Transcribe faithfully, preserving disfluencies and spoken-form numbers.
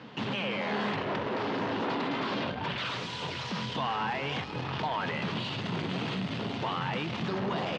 Air. Buy on it. By the way.